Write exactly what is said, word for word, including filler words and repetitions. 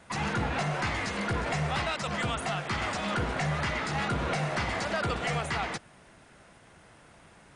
Mandato più massaggi. Mandato più massaggi.